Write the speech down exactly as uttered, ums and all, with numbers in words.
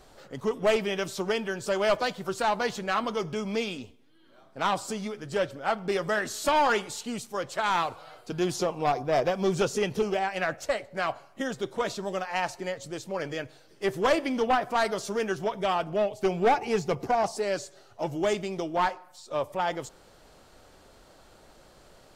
And quit waving it of surrender and say, well, thank you for salvation. Now I'm going to go do me. And I'll see you at the judgment. That would be a very sorry excuse for a child to do something like that. That moves us into in our text. Now, here's the question we're going to ask and answer this morning. Then, if waving the white flag of surrender is what God wants, then what is the process of waving the white uh, flag of surrender?